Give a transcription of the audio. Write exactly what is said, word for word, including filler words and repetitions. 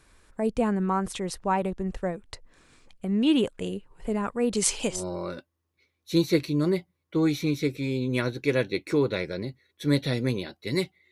right down the monster's wide-open throat. Immediately, with an outrageous hiss. 親戚のね、遠い親戚に預けられて兄弟がね、冷たい目にあってね、